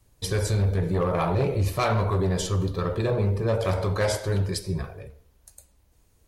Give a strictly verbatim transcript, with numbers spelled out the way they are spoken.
Somministrazione per via orale, il farmaco viene assorbito rapidamente dal tratto gastrointestinale.